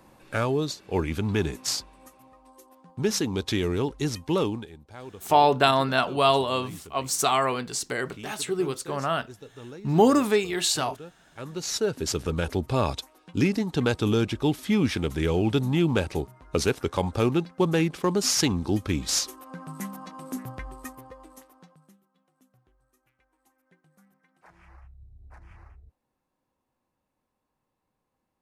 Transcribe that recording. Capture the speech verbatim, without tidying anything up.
hours, or even minutes. Missing material is blown in powder. Fall down that well of, of sorrow and despair, but that's really what's going on. Motivate yourself. And the surface of the metal part, leading to metallurgical fusion of the old and new metal, as if the component were made from a single piece.